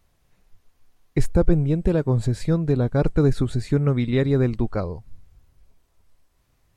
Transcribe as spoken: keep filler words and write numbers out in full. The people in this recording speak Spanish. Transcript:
Está pendiente la concesión de la carta de sucesión nobiliaria del ducado.